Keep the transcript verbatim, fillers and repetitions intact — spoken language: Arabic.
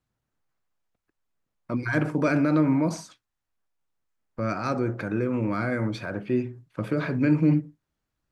اما عرفوا بقى ان انا من مصر، فقعدوا يتكلموا معايا ومش عارف ايه. ففي واحد منهم